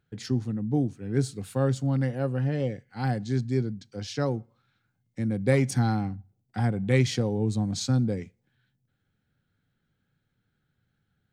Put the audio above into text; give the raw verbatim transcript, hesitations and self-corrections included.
The Truth in the Booth. And this is the first one they ever had. I had just did a, a show in the daytime. I had a day show. It was on a Sunday.